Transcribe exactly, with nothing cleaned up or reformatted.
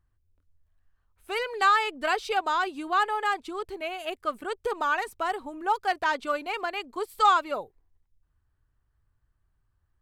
ફિલ્મના એક દૃશ્યમાં યુવાનોના જૂથને એક વૃદ્ધ માણસ પર હુમલો કરતા જોઈને મને ગુસ્સો આવ્યો.